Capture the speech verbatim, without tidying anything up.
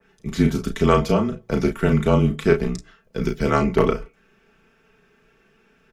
included the Kelantan and the Terengganu keping and the Penang dollar.